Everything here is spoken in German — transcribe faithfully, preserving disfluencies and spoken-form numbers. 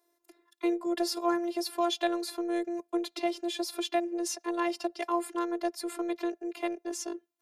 Ein gutes räumliches Vorstellungsvermögen und technisches Verständnis erleichtert die Aufnahme der zu vermittelnden Kenntnisse.